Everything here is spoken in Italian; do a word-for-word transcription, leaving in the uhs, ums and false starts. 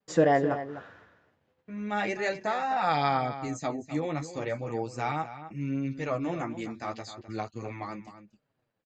sorella. Ma in realtà pensavo più a una storia amorosa, mm, però non ambientata sul lato romantico.